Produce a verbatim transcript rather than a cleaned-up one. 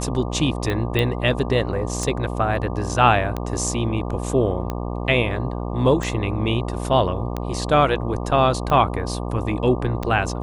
respectable chieftain then evidently signified a desire to see me perform, and, motioning me to follow, he started with Tars Tarkas for the open plaza.